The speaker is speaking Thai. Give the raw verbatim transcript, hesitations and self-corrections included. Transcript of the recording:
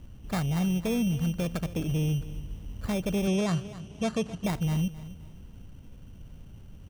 ก่อนหน้านี้ก็ยังทำตัวปกติดีใครจะได้รู้ล่ะว่าเขาคิดแบบนั้น